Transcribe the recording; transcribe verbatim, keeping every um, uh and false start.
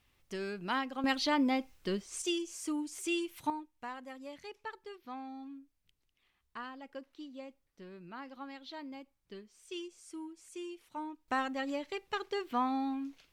Ma grand-mère Jeannette, six sous, six francs, par derrière et par devant. À la coquillette, ma grand-mère Jeannette, six sous, six francs, par derrière et par devant.